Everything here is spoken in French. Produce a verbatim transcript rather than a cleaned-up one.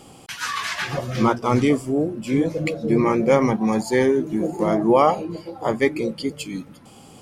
M'attendez-vous, duc? demanda mademoiselle de Valois avec inquiétude.